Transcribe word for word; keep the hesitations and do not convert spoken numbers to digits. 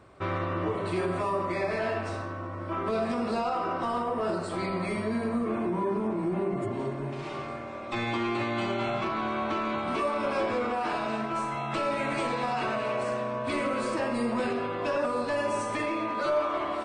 What you forget what comes up on once we knew. You're never right, they realize you were standing when